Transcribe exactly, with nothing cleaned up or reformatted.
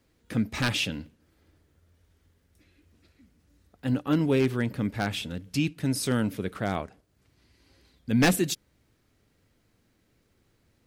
compassion. An unwavering compassion, a deep concern for the crowd. The message